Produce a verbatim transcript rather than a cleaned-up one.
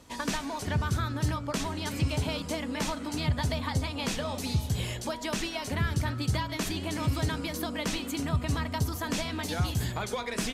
Andamos trabajando no por money, así que hater, mejor tu mierda déjala en el lobby. Pues yo vi a gran cantidad en sí que no suenan bien sobre el beat, sino que marca sus andes maniquís. Algo agresivo.